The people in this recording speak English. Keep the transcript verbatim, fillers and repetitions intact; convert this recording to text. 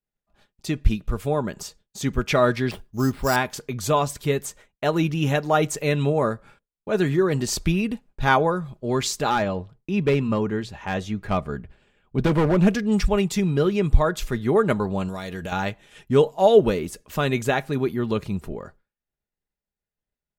to peak performance. Superchargers, roof racks, exhaust kits, L E D headlights, and more. Whether you're into speed, power, or style, eBay Motors has you covered. With over one hundred twenty-two million parts for your number one ride or die, you'll always find exactly what you're looking for.